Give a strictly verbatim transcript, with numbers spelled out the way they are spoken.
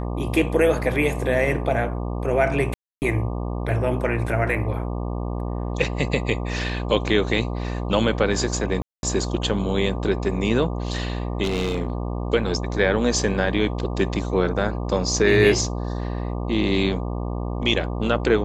¿Y qué pruebas querrías traer para probarle quién? Perdón por el trabalengua. Ok, ok. No, me parece excelente. Se escucha muy entretenido. Eh, bueno, es de crear un escenario hipotético, ¿verdad? Entonces, Ujú. eh, mira, una pregunta.